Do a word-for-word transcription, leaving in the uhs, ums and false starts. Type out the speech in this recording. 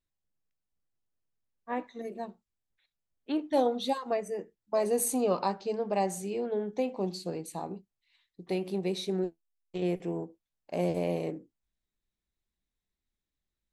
Ai, que legal. Então, já, mas, mas assim, ó, aqui no Brasil não tem condições, sabe? Tu tem que investir muito dinheiro, é,